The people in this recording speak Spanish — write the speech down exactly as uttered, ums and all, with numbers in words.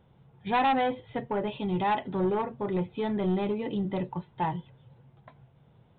Rara vez se puede generar dolor por lesión del nervio intercostal.